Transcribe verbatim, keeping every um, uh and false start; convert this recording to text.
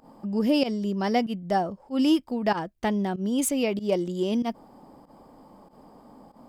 ಗುಹೆಯಲ್ಲಿ ಮಲಗಿದ್ದ ಹುಲಿ ಕೂಡ ತನ್ನ ಮೀಸೆಯಡಿಯಲ್ಲಿಯೇ ನಕ್ಕು.